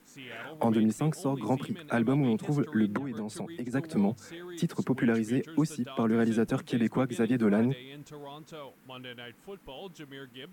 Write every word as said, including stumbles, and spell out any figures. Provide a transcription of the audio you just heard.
En deux mille cinq sort Grand Prix, album où on trouve Le Beau et Dansant, exactement, titre popularisé aussi par le réalisateur québécois Xavier Dolan.